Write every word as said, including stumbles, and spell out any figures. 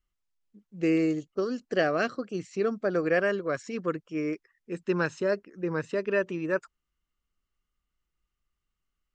de todo el trabajo que hicieron para lograr algo así, porque es demasiada, demasiada creatividad.